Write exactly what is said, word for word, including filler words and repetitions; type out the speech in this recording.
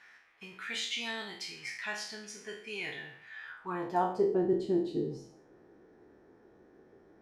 In Christianity, customs of the theatre were adopted by the churches